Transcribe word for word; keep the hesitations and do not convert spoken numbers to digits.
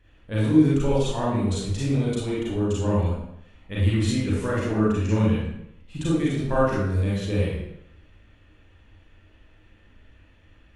As Louis the twelfth's army was continuing its way towards Rome, and he received a fresh order to join it, he took his departure the next day.